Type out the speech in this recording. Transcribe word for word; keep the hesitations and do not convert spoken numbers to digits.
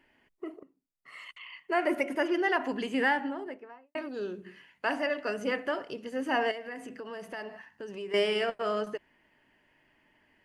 No, desde que estás viendo la publicidad, ¿no? De que va a, el- va a ser el concierto y empiezas a ver así como están los videos